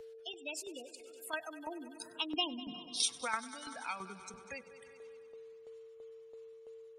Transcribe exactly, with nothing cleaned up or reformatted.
irresolute for a moment, and then scrambled out of the pit.